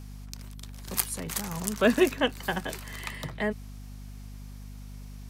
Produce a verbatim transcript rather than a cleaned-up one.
upside down, but I got that. And